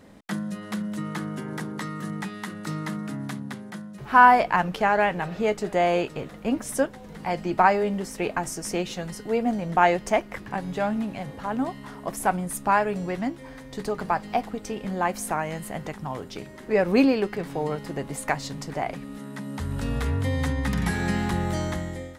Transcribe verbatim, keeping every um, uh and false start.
Hi, I'm Chiara and I'm here today in Inkster at the Bioindustry Association's Women in Biotech. I'm joining a panel of some inspiring women to talk about equity in life science and technology. We are really looking forward to the discussion today.